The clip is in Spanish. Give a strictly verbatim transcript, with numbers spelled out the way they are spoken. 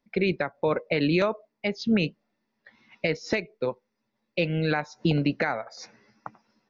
escritas por Elliott Smith, excepto en las indicadas.